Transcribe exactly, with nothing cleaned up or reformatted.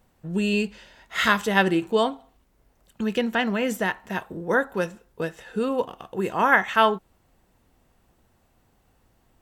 we have to have it equal. We can find ways that, that work with, with who we are, how